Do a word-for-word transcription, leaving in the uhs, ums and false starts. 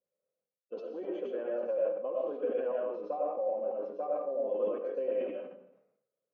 The Swedish events have mostly been held in Stockholm at the Stockholm Olympic Stadium.